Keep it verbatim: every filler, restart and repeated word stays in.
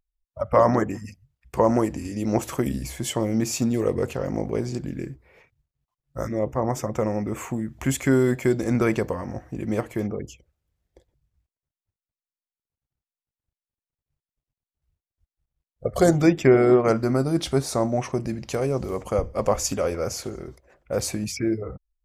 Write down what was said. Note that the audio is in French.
Apparemment, il est, apparemment, il est, il est monstrueux. Il se fait surnommer Messinho là-bas, carrément au Brésil. Il est... Ah non, apparemment, c'est un talent de fou. Plus que, que Hendrick, apparemment. Il est meilleur que Hendrick. Après, Hendrick, euh, Real de Madrid, je sais pas si c'est un bon choix de début de carrière. De, après, à, à part s'il arrive à se, à se hisser. euh,